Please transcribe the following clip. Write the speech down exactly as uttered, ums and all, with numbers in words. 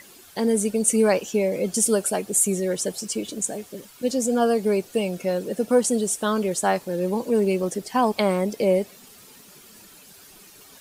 And as you can see right here, it just looks like the Caesar substitution cipher, which is another great thing, because if a person just found your cipher, they won't really be able to tell, and it